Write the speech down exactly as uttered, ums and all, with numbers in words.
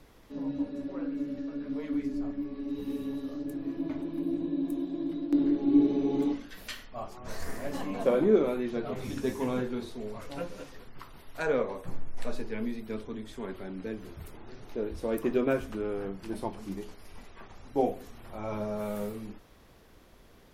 Oui, oui, c'est ça. Ah, ça va mieux hein, déjà tout de suite dès qu'on enlève le son. Alors, ah, c'était la musique d'introduction, elle est quand même belle. Ça, ça aurait été dommage de, de s'en priver. Bon. Euh,